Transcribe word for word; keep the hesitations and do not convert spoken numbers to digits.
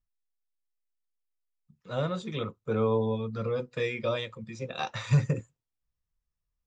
Ah, no, sí, claro, pero de repente hay cabañas con piscina. Ah,